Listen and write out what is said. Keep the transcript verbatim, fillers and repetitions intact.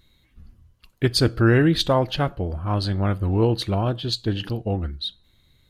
It's a Prairie-style chapel housing one of the world's largest digital organs.